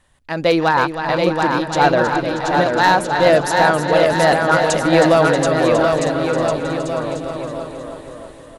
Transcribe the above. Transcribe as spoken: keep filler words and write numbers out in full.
And they laughed, and they looked at each other, and at last Bibbs found what it meant not to be alone in the world.